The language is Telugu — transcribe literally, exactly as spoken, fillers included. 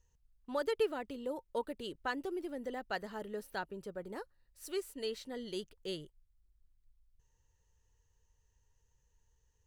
మొదటి వాటిల్లో ఒకటి పంతొమ్మిది వందల పదహారులో స్థాపించబడిన స్విస్ నేషనల్ లీగ్ ఎ.